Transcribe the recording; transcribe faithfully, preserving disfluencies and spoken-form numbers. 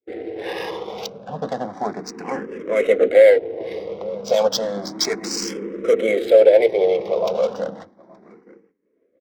I'll be together before it gets dark. Oh, I came prepared. Sandwiches, chips, cookies, soda, anything you need for a long road trip.